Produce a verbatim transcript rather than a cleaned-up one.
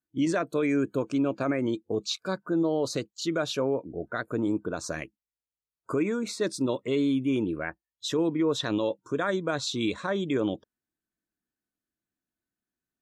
いざという時のためにお近くの設置場所をご確認ください。固有施設の エーイーディー には傷病者のプライバシー配慮の